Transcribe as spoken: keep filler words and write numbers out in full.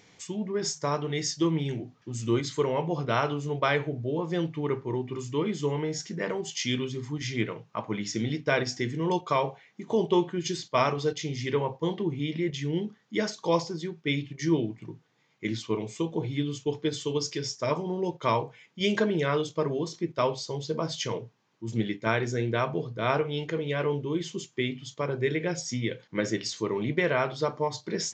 sul do estado nesse domingo. Os dois foram abordados no bairro Boa Ventura por outros dois homens que deram os tiros e fugiram. A polícia militar esteve no local e contou que os disparos atingiram a panturrilha de um e as costas e o peito de outro. Eles foram socorridos por pessoas que estavam no local e encaminhados para o Hospital São Sebastião. Os militares ainda abordaram e encaminharam dois suspeitos para a delegacia, mas eles foram liberados após prestar